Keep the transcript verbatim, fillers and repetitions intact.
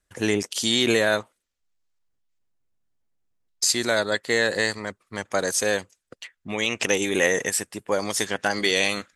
Lil Killer. Sí, la verdad que eh, me, me parece muy increíble ese tipo de música también.